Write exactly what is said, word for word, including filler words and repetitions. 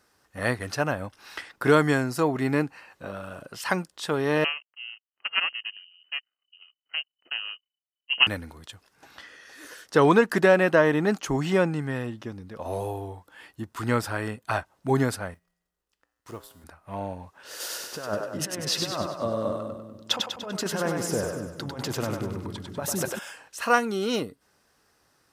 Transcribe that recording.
네, 괜찮아요. 그러면서 우리는 어, 상처에 내는 거죠. 자, 오늘 그대안의 다이어리는 조희연님의 일기였는데, 어, 이 부녀 사이, 아, 모녀 사이 부럽습니다. 어, 자, 이승현 씨가 어, 첫, 첫 번째 사랑이 있어요. 두 번째 사랑도 오는 거죠. 맞습니다. 사랑이